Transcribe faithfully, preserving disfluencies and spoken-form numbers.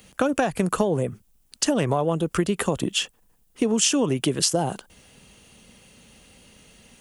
Go back and call him. Tell him I want a pretty cottage. He will surely give us that.